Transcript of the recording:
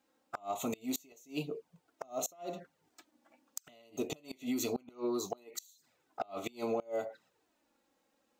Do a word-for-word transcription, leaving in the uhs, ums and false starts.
uh, from the U C S C uh, side. And depending if you're using Windows, Linux, uh, VMware,